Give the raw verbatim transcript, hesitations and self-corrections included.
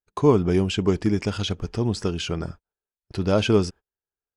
הכל ביום שבו הטיל את לחש הפטרונוס לראשונה. התודעה שלו